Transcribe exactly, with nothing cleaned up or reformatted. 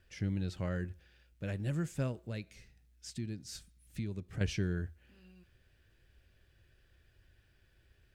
Truman is hard, but I never felt like students feel the pressure.